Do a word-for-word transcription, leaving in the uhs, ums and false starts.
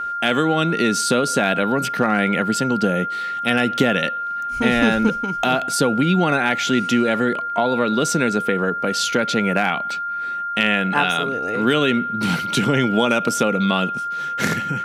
Everyone is so sad. Everyone's crying every single day. And I get it. And uh, so we want to actually do every all of our listeners a favor by stretching it out. And absolutely. Um, really doing one episode a month.